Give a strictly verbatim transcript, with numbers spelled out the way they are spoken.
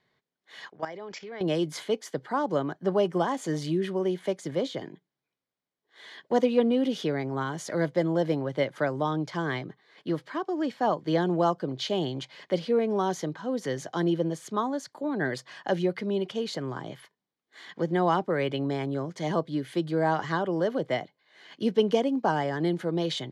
Why don't hearing aids fix the problem the way glasses usually fix vision? Whether you're new to hearing loss or have been living with it for a long time, you've probably felt the unwelcome change that hearing loss imposes on even the smallest corners of your communication life. With no operating manual to help you figure out how to live with it, you've been getting by on information